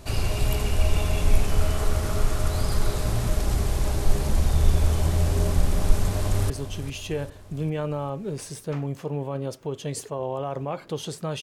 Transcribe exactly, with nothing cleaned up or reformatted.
Jest oczywiście wymiana systemu informowania społeczeństwa o alarmach. To szesnaście